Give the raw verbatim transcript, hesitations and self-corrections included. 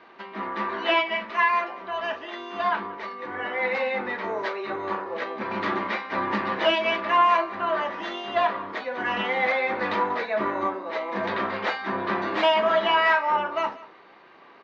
Y en el canto decía, lloraré, me voy a Borgo. Y en el canto decía, lloraré, me voy a Borgo. Me voy a Borgo.